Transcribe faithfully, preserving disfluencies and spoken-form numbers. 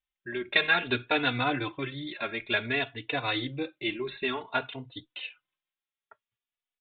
Le canal de Panama le relie avec la mer des Caraïbes et l'océan Atlantique.